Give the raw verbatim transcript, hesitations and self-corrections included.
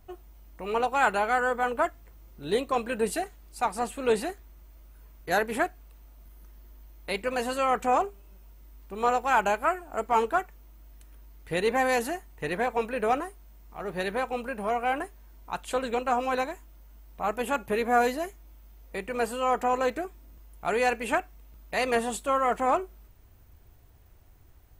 তোমালোকৰ আধাৰ কাৰ্ড আৰু PAN card link complete হৈছে সাকসেসফুল হৈছে ইয়াৰ পিছত এইটো মেসেজৰ অৰ্থ হ'ল তোমালোকৰ আধাৰ কাৰ্ড আৰু পেন কাৰ্ড ভেৰিফাই হৈ আছে ভেৰিফাই কমপ্লিট হোৱা নাই আৰু ভেৰিফাই কমপ্লিট হোৱাৰ কাৰণে আঠচল্লিশ ঘণ্টা সময় লাগে তাৰ পিছত ভেৰিফাই হৈ যায় এইটো মেসেজৰ অৰ্থ হ'ল এইটো আৰু ইয়াৰ পিছত এই মেসেজটোৰ অৰ্থ হ'ল